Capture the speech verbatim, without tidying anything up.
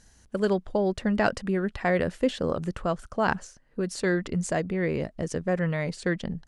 The little Pole turned out to be a retired official of the twelfth class, who had served in Siberia as a veterinary surgeon.